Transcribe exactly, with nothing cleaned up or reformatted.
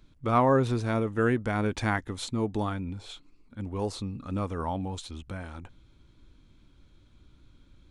Bowers has had a very bad attack of snow blindness, and Wilson another almost as bad.